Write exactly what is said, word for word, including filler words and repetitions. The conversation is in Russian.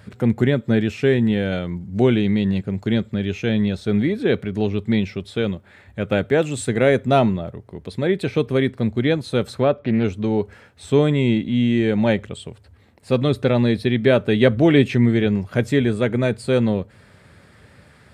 конкурентное решение, более-менее конкурентное решение с Nvidia предложит меньшую цену, это опять же сыграет нам на руку. Посмотрите, что творит конкуренция в схватке между Sony и Microsoft. С одной стороны, эти ребята, я более чем уверен, хотели загнать цену